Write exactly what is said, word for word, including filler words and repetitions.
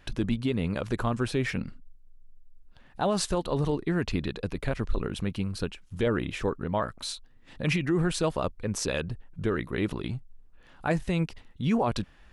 to the beginning of the conversation. Alice felt a little irritated at the caterpillars making such very short remarks, and she drew herself up and said, very gravely, "I think you ought to—"